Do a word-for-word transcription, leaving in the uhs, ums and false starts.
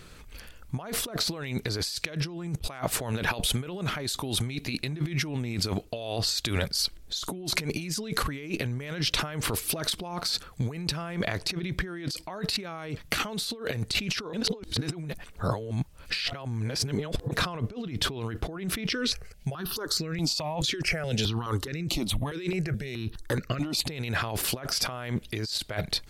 MyFlexLearning is a scheduling platform that helps middle and high schools meet the individual needs of all students. Schools can easily create and manage time for flex blocks, win time, activity periods, R T I, counselor and teacher accountability tool and reporting features. MyFlexLearning solves your challenges around getting kids where they need to be and understanding how flex time is spent.